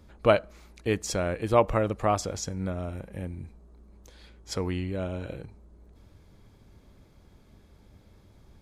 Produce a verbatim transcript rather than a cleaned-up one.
but it's uh, it's all part of the process, and uh, and so we. Uh,